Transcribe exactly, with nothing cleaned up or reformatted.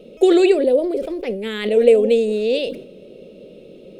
กูรู้อยู่แล้วว่ามึงจะต้องแต่งงานเร็วๆนี้